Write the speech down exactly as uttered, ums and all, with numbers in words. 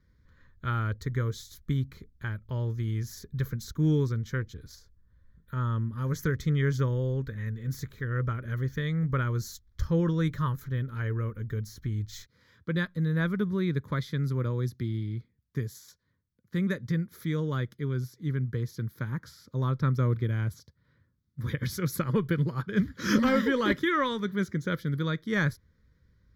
uh, to go speak at all these different schools and churches. Um, I was thirteen years old and insecure about everything, but I was totally confident I wrote a good speech. But ne- and inevitably, the questions would always be this thing that didn't feel like it was even based in facts. A lot of times I would get asked, where's Osama bin Laden? I would be like, here are all the misconceptions. They'd be like, yes.